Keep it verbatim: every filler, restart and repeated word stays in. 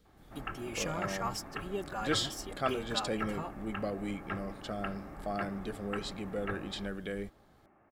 Just kind of just taking it week by week, you know, trying to find different ways to get better each and every day.